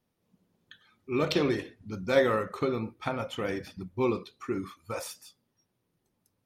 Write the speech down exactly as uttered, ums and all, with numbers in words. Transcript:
Luckily, the dagger couldn't penetrate the bullet-proof vest.